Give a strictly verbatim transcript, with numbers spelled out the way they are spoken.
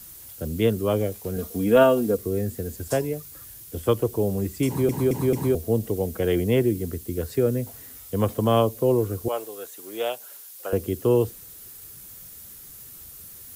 también lo haga con el cuidado y la prudencia necesaria. Nosotros como municipio, junto con Carabineros y investigaciones, hemos tomado todos los resguardos de seguridad para que todos